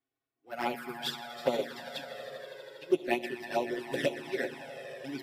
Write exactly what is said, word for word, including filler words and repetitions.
when I first saw him, he would venture to tell me that here.